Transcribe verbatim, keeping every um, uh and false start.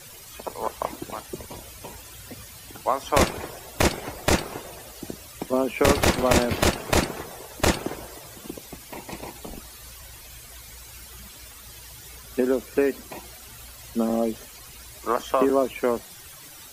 One shot. One shot, one M. Hello, play. Nice. Last shot. He was shot.